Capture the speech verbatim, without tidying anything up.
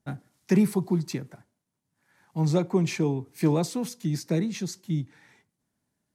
три факультета. Он закончил философский, исторический